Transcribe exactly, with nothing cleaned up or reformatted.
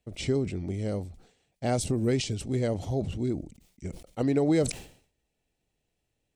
have children. We have aspirations. We have hopes. We, I mean, we have